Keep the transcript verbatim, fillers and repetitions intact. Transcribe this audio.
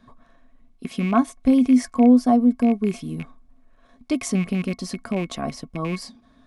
If you must pay these calls, I will go with you. Dixon can get us a coach, I suppose.